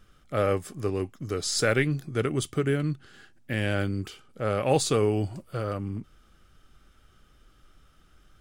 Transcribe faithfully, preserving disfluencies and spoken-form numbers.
of the lo- the setting that it was put in, and uh, also um,